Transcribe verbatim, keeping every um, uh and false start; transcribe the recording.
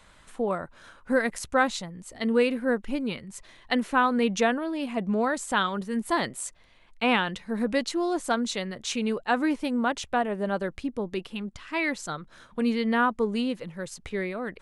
for her expressions and weighed her opinions, and found they generally had more sound than sense, and her habitual assumption that she knew everything much better than other people became tiresome when he did not believe in her superiority.